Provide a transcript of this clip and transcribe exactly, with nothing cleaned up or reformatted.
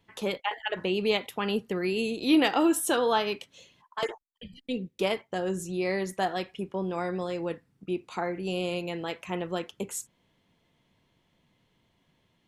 kid I had a baby at twenty-three, you know, so like I didn't get those years that like people normally would be partying and like kind of like ex